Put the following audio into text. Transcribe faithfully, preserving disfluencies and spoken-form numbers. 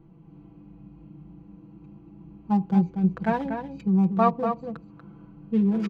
Алтайский край, село Павловск, регион